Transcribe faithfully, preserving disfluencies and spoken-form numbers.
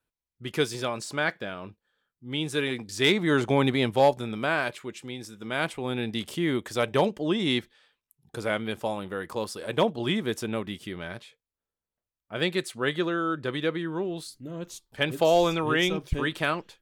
because he's on SmackDown, means that Xavier is going to be involved in the match, which means that the match will end in D Q, because I don't believe, because I haven't been following very closely, I don't believe it's a no D Q match. I think it's regular W W E rules. No, it's pinfall it's, in the ring, three pin- count.